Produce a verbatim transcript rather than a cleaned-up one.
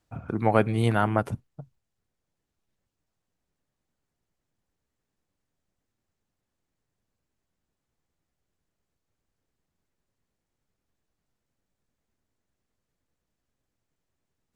المغنيين عامة.